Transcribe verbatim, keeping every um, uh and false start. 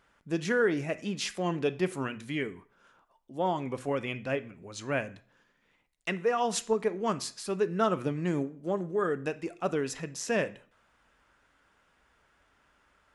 The jury had each formed a different view, long before the indictment was read, and they all spoke at once so that none of them knew one word that the others had said.